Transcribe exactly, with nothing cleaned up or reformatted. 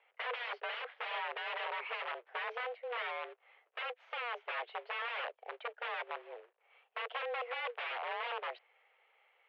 and there is no friend bird under heaven pleasant to man that sings there to delight and to gladden him, and can be heard by all neighbors.